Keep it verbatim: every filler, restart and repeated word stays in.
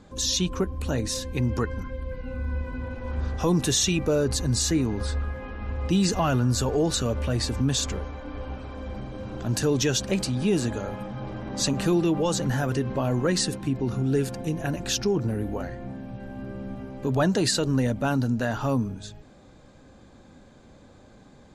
secret place in Britain. Home to seabirds and seals, these islands are also a place of mystery. Until just eighty years ago, St Kilda was inhabited by a race of people who lived in an extraordinary way. But when they suddenly abandoned their homes,